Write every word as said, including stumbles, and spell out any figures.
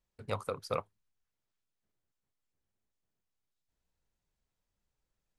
اكتر بصراحه.